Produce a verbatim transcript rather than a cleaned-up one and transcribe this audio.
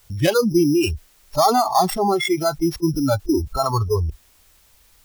జనం దీన్ని చాలా ఆషామాషిగా తీసుకుంటున్నట్టు కనబడుతోంది.